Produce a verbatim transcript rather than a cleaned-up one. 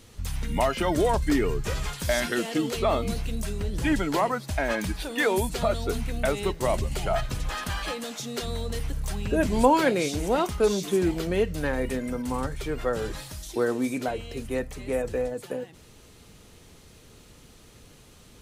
Marsha Warfield, and her two sons, Stephen Roberts and Skills Hudson, as the problem child. Good morning. Welcome to Midnight in the Marshaverse, where we like to get together at that